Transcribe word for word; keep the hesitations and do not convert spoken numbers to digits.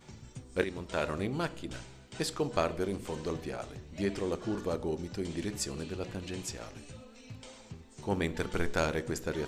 Rimontarono in macchina e scomparvero in fondo al viale, dietro la curva a gomito in direzione della tangenziale. Come interpretare questa reazione?